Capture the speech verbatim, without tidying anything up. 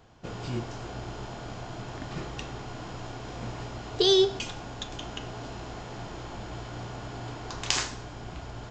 D.